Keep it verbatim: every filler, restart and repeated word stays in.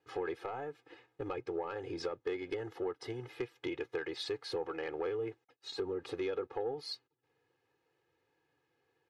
forty-five. And Mike DeWine, he's up big again, fourteen, fifty to thirty-six over Nan Whaley. Similar to the other polls.